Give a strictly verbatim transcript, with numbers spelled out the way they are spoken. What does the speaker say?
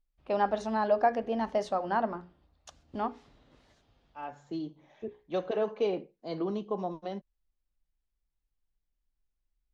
que una persona loca que tiene acceso a un arma, ¿no? Así. Yo creo que el único momento